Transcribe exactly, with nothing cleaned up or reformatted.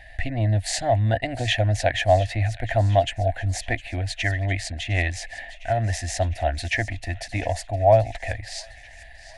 opinion of some, English homosexuality has become much more conspicuous during recent years, and this is sometimes attributed to the Oscar Wilde case.